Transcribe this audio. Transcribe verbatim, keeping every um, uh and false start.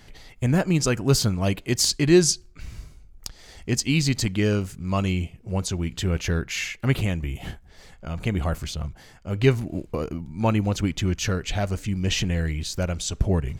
And that means like, listen, like it's, it is, it's easy to give money once a week to a church. I mean, it can be, um, can be hard for some. Uh, give uh, money once a week to a church, have a few missionaries that I'm supporting.